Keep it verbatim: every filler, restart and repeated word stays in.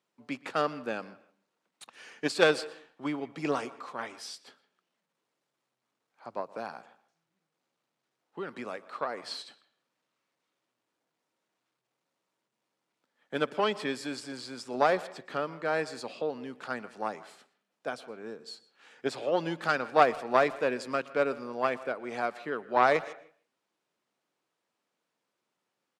become them. It says we will be like Christ. How about that? We're going to be like Christ. And the point is, is, is, is the life to come, guys, is a whole new kind of life. That's what it is. It's a whole new kind of life, a life that is much better than the life that we have here. Why?